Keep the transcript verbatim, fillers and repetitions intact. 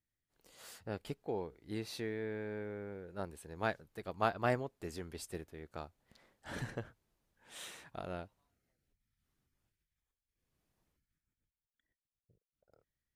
いや結構優秀なんですね。前、てか前、前もって準備してるというか。あの、